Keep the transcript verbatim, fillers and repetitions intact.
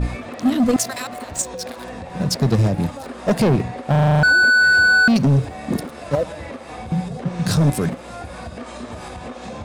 Yeah, thanks for having us. It's good. That's good to have you. Okay, uh, comfort.